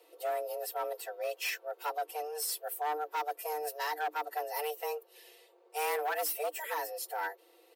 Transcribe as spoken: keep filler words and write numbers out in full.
doing in this moment to reach Republicans, reform Republicans, MAGA Republicans, anything, and what his future has in store.